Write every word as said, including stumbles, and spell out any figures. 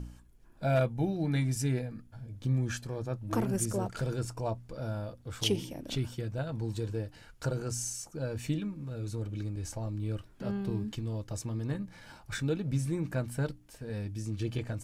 Бул негизи ким уюштуруп атат? Кыргыз клуб. Кыргыз клуб ошол Чехияда. Чехияда. Бул жерде кыргыз фильм, өзүңөр билгендей Салам Нью-Йорк аттуу кино тасма менен. Ошондой эле биздин концерт, биздин жеке концерт